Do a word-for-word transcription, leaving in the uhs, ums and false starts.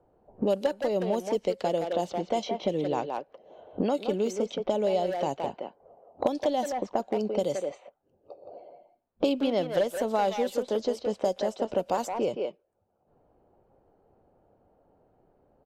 Vorbea cu o emoție pe care o transmitea și celuilalt. În ochii lui se citea loialitatea. Contele asculta cu interes. Ei bine, vreți să vă ajut să treceți peste această prăpastie?